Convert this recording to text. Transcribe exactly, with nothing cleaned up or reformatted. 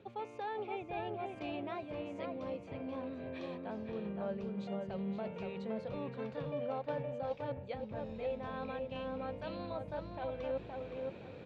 否想起你我是那樣成為情人，但換來連場沉默如像早覺得我不再吸引，問你那晚見我怎麼濕透了。